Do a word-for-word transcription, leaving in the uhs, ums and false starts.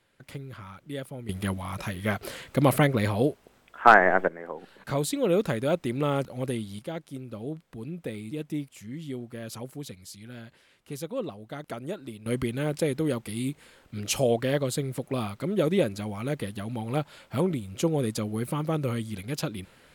傾下呢一方面嘅話題嘅。咁啊 Frank 你好。係，阿Vin你好。頭先我哋都提到一點啦，我哋而家見到本地一啲主要嘅首府城市呢，其實嗰個樓價近一年裏邊呢，即係都有幾唔錯嘅一個升幅啦。咁有啲人就話呢，其實有望呢，響年中我哋就會翻翻到去二零一七年。